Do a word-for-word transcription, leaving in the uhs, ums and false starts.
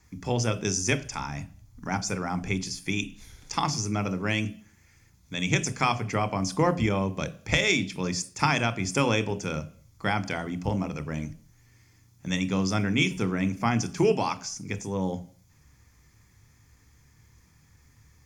He pulls out this zip tie, wraps it around Page's feet, tosses him out of the ring. Then he hits a coffin drop on Scorpio, but Page, well, he's tied up. He's still able to grab Darby, pull him out of the ring. And then he goes underneath the ring, finds a toolbox, and gets a little